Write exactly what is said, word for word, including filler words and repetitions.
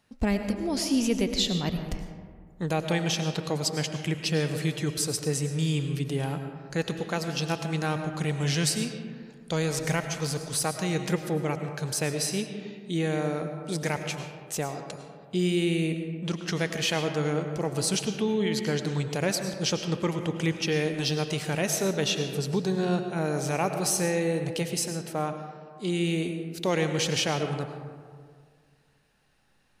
Правите му си изядете шамарите. Да, той имаше едно такова смешно клипче в YouTube с тези мим видеа, където показват жената минава покрай мъжа си, той я сграбчва за косата и я дръпва обратно към себе си и я сграбчва цялата. И друг човек решава да пробва същото и изглежда му интересно, защото на първото клипче на жената й хареса, беше възбудена, зарадва се, накефи се на това и втория мъж решава да го направи.